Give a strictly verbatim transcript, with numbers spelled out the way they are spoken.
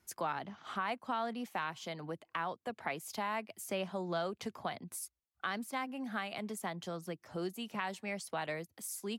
Squad, high quality fashion without the price tag. Say hello to Quince. I'm snagging high-end essentials like cozy cashmere sweaters, sleek